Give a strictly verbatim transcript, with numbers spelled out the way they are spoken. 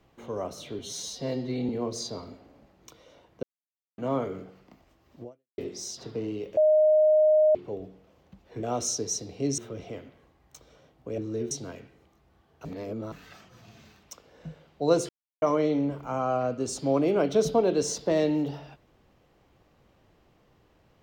for us through sending your Son. That we know what it is to be a people who ask this in his for him. We live his name. Amen. Well, as we're going uh, this morning, I just wanted to spend